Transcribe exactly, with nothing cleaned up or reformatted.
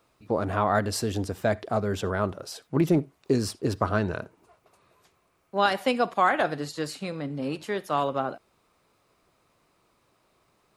and how our decisions affect others around us. What do you think is is behind that? Well, I think a part of it is just human nature. It's all about